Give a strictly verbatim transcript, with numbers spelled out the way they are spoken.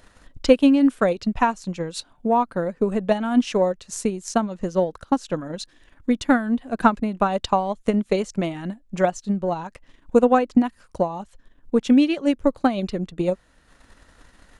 Taking in freight and passengers, Walker, who had been on shore to see some of his old customers, returned accompanied by a tall, thin-faced man, dressed in black, with a white neckcloth, which immediately proclaimed him to be a